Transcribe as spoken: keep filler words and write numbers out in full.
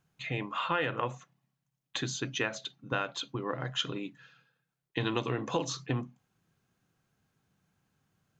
came high enough to suggest that we were actually in another impulse in